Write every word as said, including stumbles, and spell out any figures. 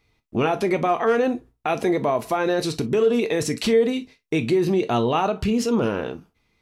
When I think about earning, I think about financial stability and security. It gives me a lot of peace of mind.